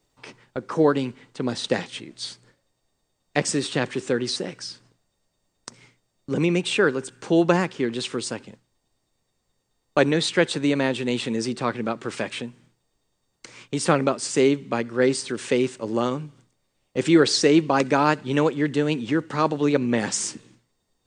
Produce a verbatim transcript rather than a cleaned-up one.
according to my statutes. Exodus chapter thirty-six. Let me make sure. Let's pull back here just for a second. By no stretch of the imagination is he talking about perfection. He's talking about saved by grace through faith alone. If you are saved by God, you know what you're doing? You're probably a mess.